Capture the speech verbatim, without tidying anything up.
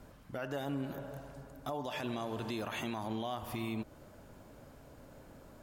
بعد أن أوضح الماوردي رحمه الله في